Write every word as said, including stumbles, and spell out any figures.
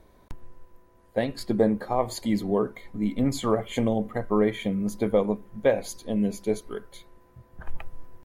Thanks to Benkovsky's work, the insurrectional preparations developed best in this district.